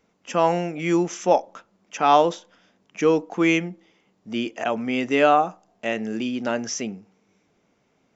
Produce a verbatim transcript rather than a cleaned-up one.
Chong You Fook Charles Joaquim D'Almeida and Li Nanxing